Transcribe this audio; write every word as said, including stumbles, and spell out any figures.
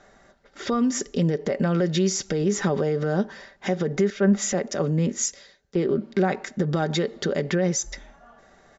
Firms in the technology space, however, have a different set of needs they would like the budget to address.